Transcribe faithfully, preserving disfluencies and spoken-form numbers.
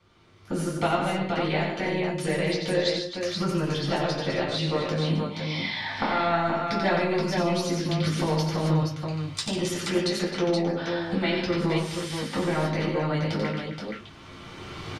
забавен, приятен, зареждащ, възнаграждаващ период в живота ми. А, тогава имам възможности да ги доволствам и да се включа като ментор в програмата Ego Mentor.